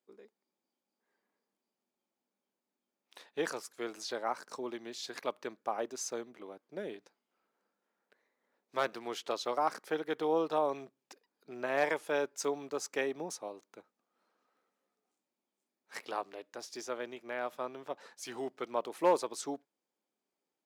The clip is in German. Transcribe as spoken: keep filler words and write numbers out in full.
Ich habe das Gefühl, das ist eine recht coole Mischung. Ich glaube, die haben beides so im Blut, nicht? Ich meine, du musst da schon recht viel Geduld haben und Nerven, um das Game auszuhalten. Ich glaube nicht, dass die so wenig Nerven haben. Sie hupen mal drauf los, aber es hupen